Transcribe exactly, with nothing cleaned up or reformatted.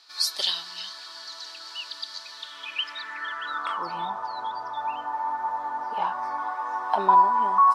zdrowia. Czuję, jak emanując